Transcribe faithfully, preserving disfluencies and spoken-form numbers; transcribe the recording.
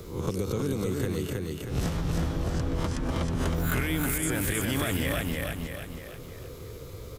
Подготовили мои коллеги. Крым в центре внимания.